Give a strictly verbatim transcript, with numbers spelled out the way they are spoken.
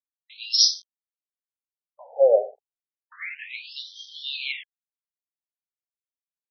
hole.